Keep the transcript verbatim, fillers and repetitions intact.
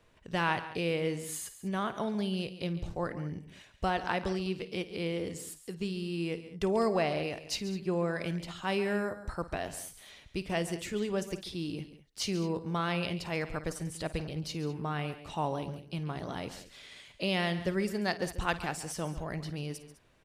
that is not only important, but I believe it is the doorway to your entire purpose, because it truly was the key to my entire purpose in stepping into my calling in my life. And the reason that this podcast is so important to me is